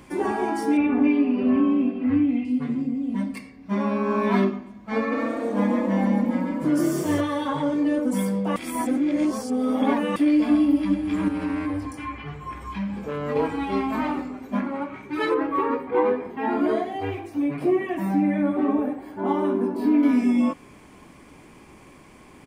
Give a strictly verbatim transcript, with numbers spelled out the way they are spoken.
makes me weak. The sound of the spices on the tree. Makes me kiss you on the cheek.